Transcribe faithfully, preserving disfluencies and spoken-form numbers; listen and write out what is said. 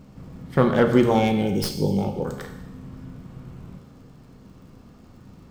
From every liner, this will not work.